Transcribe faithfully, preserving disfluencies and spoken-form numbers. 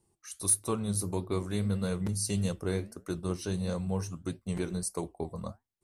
что столь незаблаговременное внесение проекта предложения может быть неверно истолковано.